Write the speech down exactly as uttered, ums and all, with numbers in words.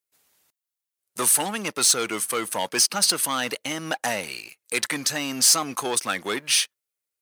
The following episode of Fofop is classified M A. It contains some coarse language,